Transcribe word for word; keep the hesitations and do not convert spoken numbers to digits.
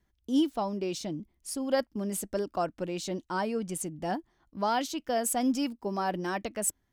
ಈ foundation Surat municipal corporation ಆಯೋಜಿಸಿದ್ದ ವಾರ್ಷಿಕ ಸಂಜೀವ್ ಕುಮಾರ್ ನಾಟಕ